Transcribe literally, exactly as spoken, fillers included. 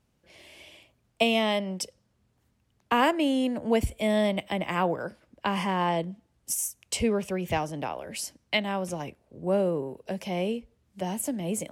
And I mean, within an hour, I had two or three thousand dollars. And I was like, whoa, okay, that's amazing.